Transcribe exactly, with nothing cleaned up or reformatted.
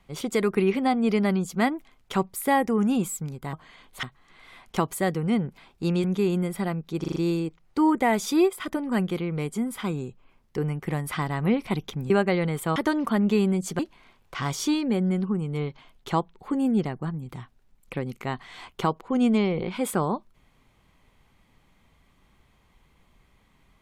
실제로 그리 흔한 일은 아니지만 겹사돈이 있습니다. 자, 겹사돈은 이민계에 있는 사람끼리 또다시 사돈 관계를 맺은 사이 또는 그런 사람을 가리킵니다. 이와 관련해서 사돈 관계에 있는 집안이 다시 맺는 혼인을 겹혼인이라고 합니다. 그러니까 겹혼인을 해서